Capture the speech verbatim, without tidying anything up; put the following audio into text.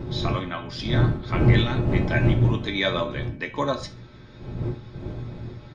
Saloi nagusia, jangela eta liburutegia daude. Dekorazio